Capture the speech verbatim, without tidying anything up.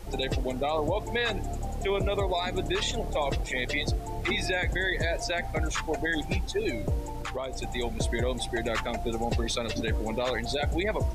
today for one dollar. Welcome in to another live edition of Talk of Champions. He's Zach Berry at Zach underscore Berry. He too writes at the Ole Miss Spirit, ole miss spirit dot com. Click on sign up today for one dollar. And Zach, we have a